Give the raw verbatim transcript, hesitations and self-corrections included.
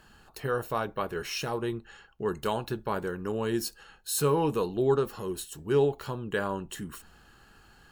terrified by their shouting or daunted by their noise, so the Lord of hosts will come down to